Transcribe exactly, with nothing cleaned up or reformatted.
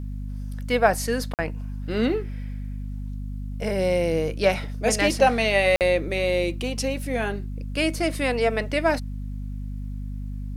det var et sidespring. Mm. Øh, ja. Hvad skete altså, der med, med G T-fyren? G T-fyren, jamen det var